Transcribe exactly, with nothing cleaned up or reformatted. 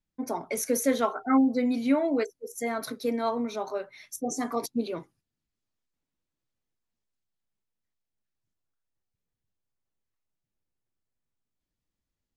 Attends, est-ce que c'est genre un ou deux millions ou est-ce que c'est un truc énorme, genre euh, cent cinquante millions?